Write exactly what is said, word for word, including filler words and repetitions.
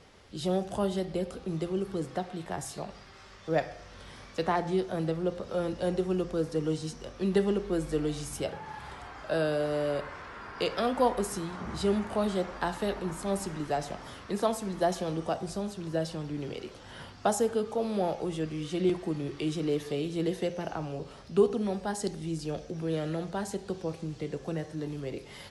j'ai un projet d'être une développeuse d'applications web, c'est-à-dire un développeur, un, un développeuse de logis, une développeuse de logiciels. Euh, et encore aussi, je me projette à faire une sensibilisation. Une sensibilisation de quoi? Une sensibilisation du numérique. Parce que comme moi, aujourd'hui, je l'ai connu et je l'ai fait, je l'ai fait par amour. D'autres n'ont pas cette vision ou bien n'ont pas cette opportunité de connaître le numérique.